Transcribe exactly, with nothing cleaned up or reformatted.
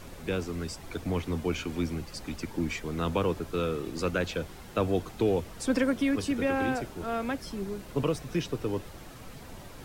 обязанность как можно больше вызнать из критикующего. Наоборот, это задача того, кто... Смотри, какие у тебя э, мотивы. Ну, просто ты что-то вот